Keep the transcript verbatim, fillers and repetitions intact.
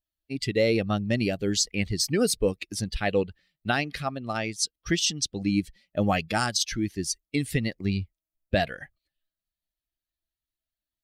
today, among many others, and his newest book is entitled Nine Common Lies Christians Believe and Why God's Truth is Infinitely Better.